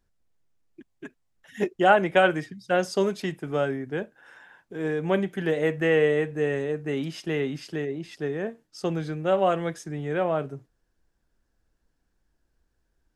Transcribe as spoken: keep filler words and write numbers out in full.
Yani kardeşim sen sonuç itibariyle e, manipüle ede ede ede işleye işleye işleye sonucunda varmak istediğin yere vardın.